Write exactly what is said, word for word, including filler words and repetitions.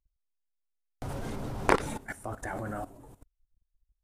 Fuck, that went up.